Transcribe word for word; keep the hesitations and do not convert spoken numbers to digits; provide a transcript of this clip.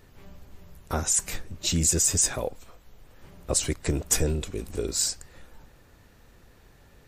Ask Jesus his help as we contend with those